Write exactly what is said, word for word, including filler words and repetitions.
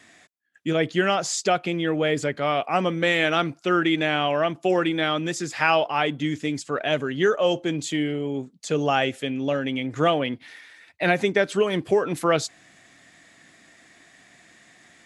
you like, you're not stuck in your ways. Like, uh, I'm a man, I'm thirty now, or I'm forty now, and this is how I do things forever. You're open to, to life and learning and growing. And I think that's really important for us